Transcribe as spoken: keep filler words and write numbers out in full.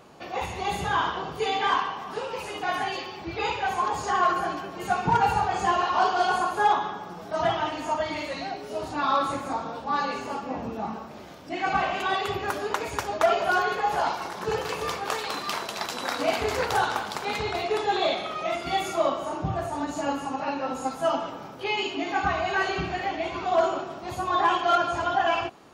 yes देशमा उब्जिएका जुन किसिमका चाहिँ विभिन्न समस्याहरू छन् ती सम्पूर्ण समस्यालाई हल गर्न सक्छ तपाईहरु सबैले चाहिँ सोच्न आवश्यक छ उहाँले सक्नुहुन्न नेकपा एमालेभित्र जुन किसिमको वैचारिकता छ जुन किसिमको चाहिँ नेतृत्व छ त्यही नेतृत्वले यस देशको सम्पूर्ण समस्याहरू समाधान गर्न सक्छ केही नेकपा एमालेभित्र नेतृत्वहरू त्यो समाधान गर्न क्षमता राख्छ